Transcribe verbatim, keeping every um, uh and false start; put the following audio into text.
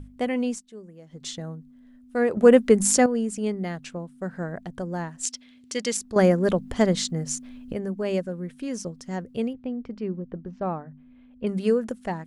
that her niece Julia had shown, for it would have been so easy and natural for her at the last to display a little pettishness in the way of a refusal to have anything to do with the bazaar, in view of the fact